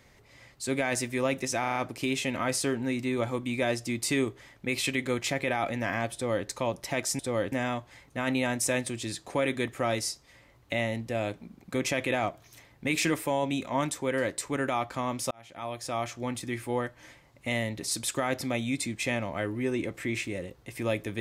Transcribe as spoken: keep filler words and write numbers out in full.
So guys, if you like this application, I certainly do. I hope you guys do too. Make sure to go check it out in the App Store. It's called Text Store now, ninety-nine cents, which is quite a good price. And uh, go check it out. Make sure to follow me on Twitter at twitter dot com slash alexosh one two three four and subscribe to my YouTube channel. I really appreciate it if you like the video.